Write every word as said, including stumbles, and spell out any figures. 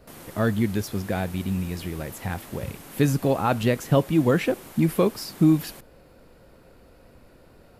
They argued this was God meeting the Israelites halfway. Physical objects help you worship? You folks who've